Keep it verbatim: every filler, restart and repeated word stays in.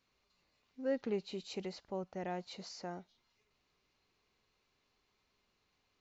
выключи через полтора часа